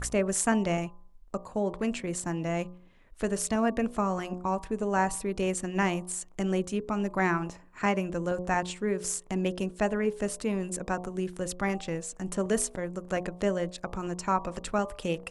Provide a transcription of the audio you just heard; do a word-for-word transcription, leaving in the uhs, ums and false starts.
Next day was Sunday, a cold, wintry Sunday, for the snow had been falling all through the last three days and nights, and lay deep on the ground, hiding the low thatched roofs and making feathery festoons about the leafless branches, until Lisford looked like a village upon the top of a twelfth cake.